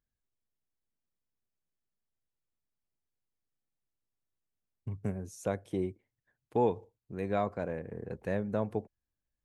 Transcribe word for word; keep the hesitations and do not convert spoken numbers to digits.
Saquei. Pô, legal, cara. É, até me dá um pouco.